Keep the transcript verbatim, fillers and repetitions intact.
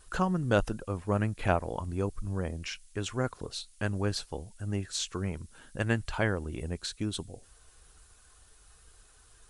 A common method of running cattle on the open range is reckless and wasteful in the extreme and entirely inexcusable.